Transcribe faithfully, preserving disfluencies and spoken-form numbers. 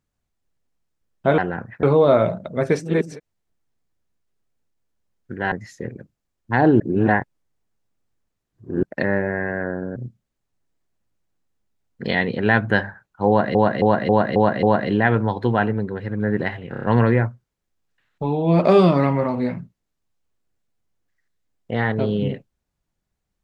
هل لا لا مش مهم. هو مات ستريت؟ لا دي السلم. هل لا آه يعني اللاعب ده هو هو هو هو هو, هو اللاعب المغضوب عليه من جماهير النادي الأهلي رامي ربيعة. هو اه رامي ربيعة. طب يعني